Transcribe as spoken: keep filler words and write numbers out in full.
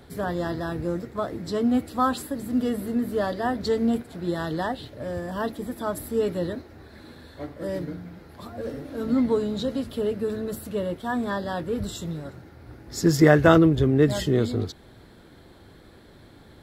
Güzel yerler gördük. Cennet varsa bizim gezdiğimiz yerler cennet gibi yerler. Herkese tavsiye ederim. Ömrüm boyunca bir kere görülmesi gereken yerler diye düşünüyorum. Siz Yelda Hanımcığım ne düşünüyorsunuz?